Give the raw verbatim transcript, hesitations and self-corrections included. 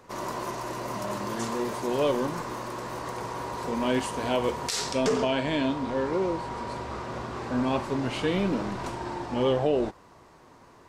And there goes the lever. So nice to have it done by hand. There it is. Just turn off the machine and another hole.